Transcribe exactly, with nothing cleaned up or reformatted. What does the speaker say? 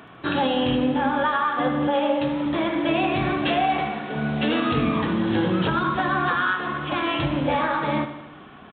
Clean a lot of places and then get